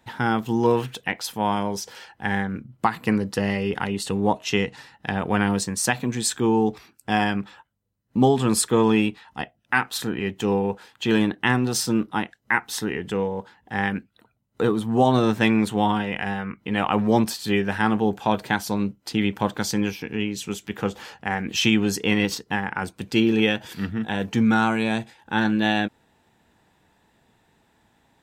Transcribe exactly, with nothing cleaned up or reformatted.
have loved X-Files um, back in the day. I used to watch it uh, when I was in secondary school. Um, Mulder and Scully, I absolutely adore. Gillian Anderson, I absolutely adore. Um, it was one of the things why, um, you know, I wanted to do the Hannibal podcast on T V Podcast Industries, was because um, she was in it uh, as Bedelia mm-hmm. uh, du Maurier, and um,